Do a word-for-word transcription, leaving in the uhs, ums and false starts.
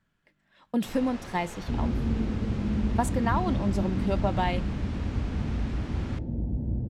und fünfunddreißig auf. Was genau in unserem Körper bei